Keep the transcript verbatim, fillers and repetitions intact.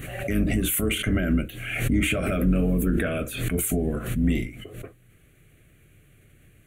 in his first commandment, you shall have no other gods before me.